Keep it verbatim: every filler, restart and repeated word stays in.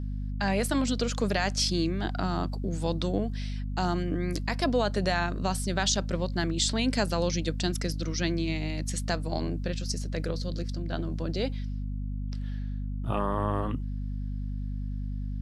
Ja sa možno trošku vrátim uh, k úvodu. Um, aká bola teda vlastne vaša prvotná myšlienka založiť občianske združenie Cesta von? Prečo ste sa tak rozhodli v tom danom bode? Uh,